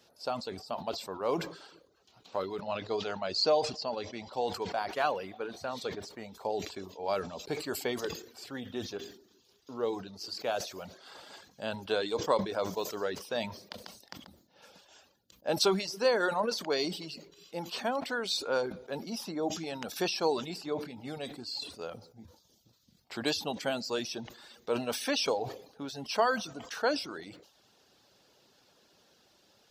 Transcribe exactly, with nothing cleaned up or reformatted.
Sounds like it's not much of a road. I probably wouldn't want to go there myself. It's not like being called to a back alley, but it sounds like it's being called to, oh, I don't know, pick your favorite three-digit road in Saskatchewan, and uh, you'll probably have about the right thing. And so he's there, and on his way, he encounters uh, an Ethiopian official, an Ethiopian eunuch is the traditional translation, but an official who's in charge of the treasury